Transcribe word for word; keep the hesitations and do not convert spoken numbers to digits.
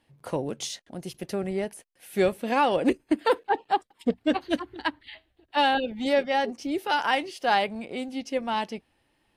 Coach und ich betone jetzt für Frauen. äh, wir werden tiefer einsteigen in die Thematik